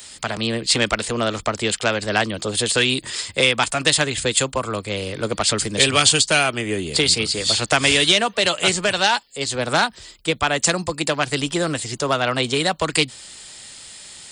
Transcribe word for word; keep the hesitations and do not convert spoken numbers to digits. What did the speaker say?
para mí sí me parece uno de los partidos claves del año. Entonces estoy eh, bastante satisfecho por lo que lo que pasó el fin de semana. El vaso está medio lleno. Sí, sí, sí, el vaso está medio lleno, pero es verdad, es verdad que para echar un poquito más de líquido necesito Badalona y Lleida, porque